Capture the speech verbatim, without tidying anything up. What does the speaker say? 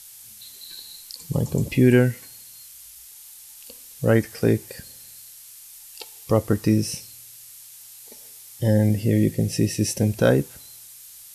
my computer, right click, properties, and here you can see system type.